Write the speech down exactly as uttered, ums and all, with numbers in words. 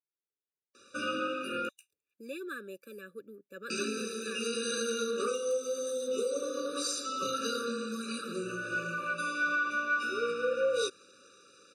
Lema mai kala hudu da baƙin fuska.